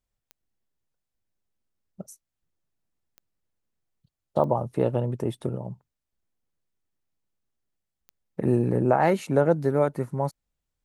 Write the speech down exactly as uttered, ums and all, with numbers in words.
بس طبعا في اغاني بتعيش طول العمر. اللي عايش لغايه دلوقتي في مصر